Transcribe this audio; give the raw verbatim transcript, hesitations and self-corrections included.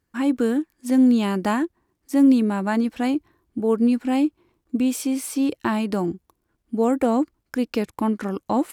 हायबो जोंनिया दा जोंनि माबानिफ्राय बर्डनिफ्राय बि सि सि आइ दं, board of cricket control of